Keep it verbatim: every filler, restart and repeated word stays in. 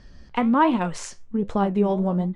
"At my house," replied the old woman.